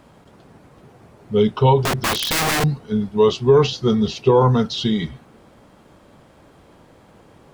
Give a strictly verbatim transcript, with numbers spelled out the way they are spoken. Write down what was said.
They called it the Serum and it was worse than a storm at sea.